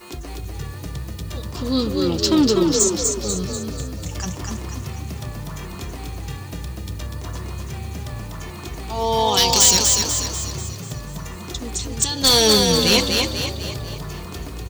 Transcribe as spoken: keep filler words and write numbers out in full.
그거 몰라. 처음 들어봤어. 잠깐 잠깐 잠깐. 어 알겠어요. 좀 잔잔한 노래?